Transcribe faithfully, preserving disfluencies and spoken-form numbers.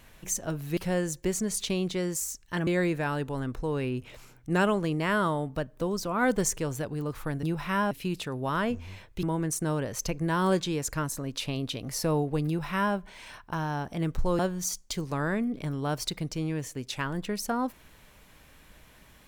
Because business changes and a very valuable employee, not only now, but those are the skills that we look for in the you have future. Why? Mm-hmm. Because moment's notice. Technology is constantly changing. So when you have uh, an employee who loves to learn and loves to continuously challenge yourself,